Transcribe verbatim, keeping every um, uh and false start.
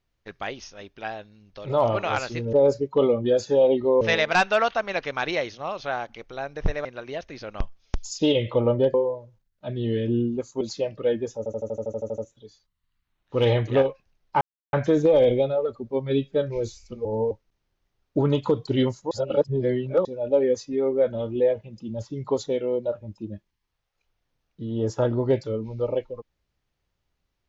el país, ahí plan... Todo no, bueno, ahora sí. Es que Colombia hace algo... Celebrándolo también lo quemaríais, ¿no? O sea, ¿qué plan de celebrar la liasteis o no? Sí, en Colombia a nivel de fútbol siempre hay desastres. Por Ya. ejemplo, antes de haber ganado la Copa América, nuestro único triunfo en el nacional había sido ganarle a Argentina cinco cero en Argentina. Y es algo que todo el mundo recuerda.